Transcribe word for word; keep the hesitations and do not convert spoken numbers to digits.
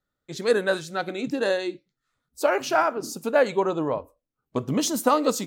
If she made a neder, she's not going to eat today. Tzarech Shabbos. So for that, you go to the Rav. But the Mishnah is telling us you